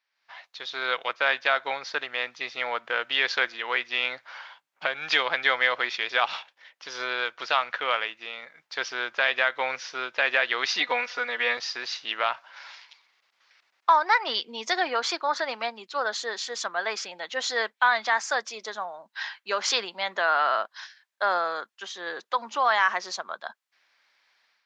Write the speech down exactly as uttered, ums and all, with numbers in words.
就是我在一家公司里面进行我的毕业设计，我已经很久很久没有回学校，就是不上课了，已经就是在一家公司，在一家游戏公司那边实习吧。哦，那你你这个游戏公司里面，你做的是是什么类型的？就是帮人家设计这种游戏里面的呃，就是动作呀，还是什么的？